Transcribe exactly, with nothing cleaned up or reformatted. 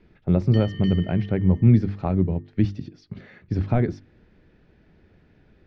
Dann lass uns erstmal damit einsteigen, warum diese Frage überhaupt wichtig ist. Diese Frage ist